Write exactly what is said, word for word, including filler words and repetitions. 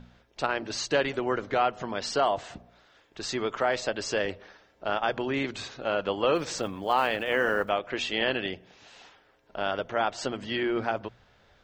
time to study the Word of God for myself, to see what Christ had to say. Uh, I believed uh, the loathsome lie and error about Christianity uh, that perhaps some of you have believed.